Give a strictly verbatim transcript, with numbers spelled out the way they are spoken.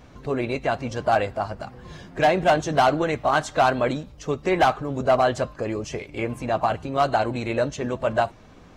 તો લઈને ત્યાંથી જતા રહેતા હતા. ક્રાઇમ બ્રાન્ચે દારૂ અને પાંચ કાર મળી છોતેર લાખનો મુદ્દામાલ જપ્ત કર્યો છે. એએમસીના પાર્કિંગમાં દારૂની રેલમ છેલ્લો પર્દા